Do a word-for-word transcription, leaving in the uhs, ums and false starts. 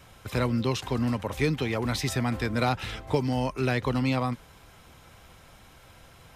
Será un dos coma uno por ciento y aún así se mantendrá como la economía avanza